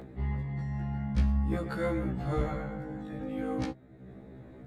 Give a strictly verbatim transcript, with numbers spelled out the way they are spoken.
You come apart and you